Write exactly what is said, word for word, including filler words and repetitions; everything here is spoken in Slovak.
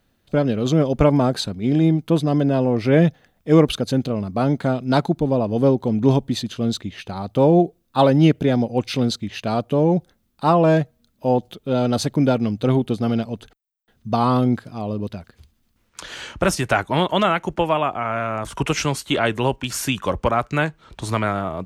Správne rozumiem, oprav ma, ak sa mýlim, to znamenalo, že Európska centrálna banka nakupovala vo veľkom dlhopisy členských štátov, ale nie priamo od členských štátov, ale od, na sekundárnom trhu, to znamená od bank alebo tak. Presne tak. Ona nakupovala a v skutočnosti aj dlhopisy korporátne, to znamená